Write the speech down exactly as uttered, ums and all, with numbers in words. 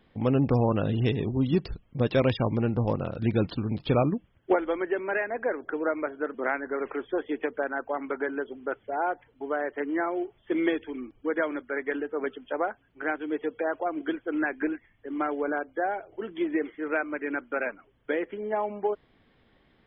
ምን እንደሆነ ይሄ ውይይት መጨረሻው ምን እንደሆነ ሊገልጹልን ይችላሉ? ወል በመጀመሪያ ነገር ክቡር አምባሳደር ብርሃነ ገብረ ክርስቶስ የኢትዮጵያን አቋም በገለጹበት ሰዓት ጉባኤተኛው ስሜቱን ወዲያው ነበር የገለጸው በጭብጨባ። ምክንያቱም የኢትዮጵያ አቋም ግልጽና ግልጽ የማወላዳ ሁልጊዜም ሲራመድ የነበረ ነው። በየትኛውም ቦታ